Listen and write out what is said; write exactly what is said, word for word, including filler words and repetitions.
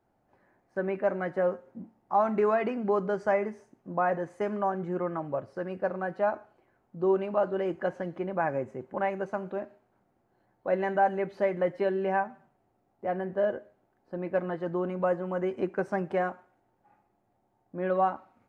समीकरणाच्या on dividing both the sides by the same non zero number, समीकरणाच्या दोन्ही बाजूला एका संख्येने भागायचे. पुन्हा एकदा सांगतोय, पहिल्यांदा लेफ्ट साइडला चल लिहा, त्यानंतर समीकरणाच्या दोन्ही बाजूमध्ये एकच संख्या मिळवा,